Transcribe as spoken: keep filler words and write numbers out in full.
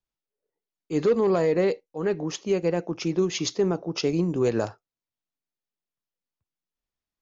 Edonola ere, honek guztiak erakutsi du sistemak huts egin duela.